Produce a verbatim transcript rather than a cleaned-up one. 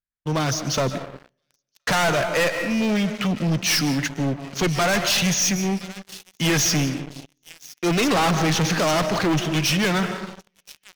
no máximo, sabe? Cara, é muito útil, tipo, foi baratíssimo e assim, eu nem lavo, ele só fica lá porque eu uso todo dia, né?